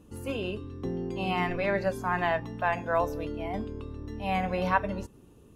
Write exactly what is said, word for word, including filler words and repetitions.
see, and we were just on a fun girls' weekend, and we happened to be